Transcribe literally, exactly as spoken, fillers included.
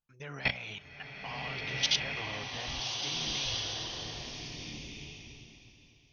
The rain, all disheveled and steaming.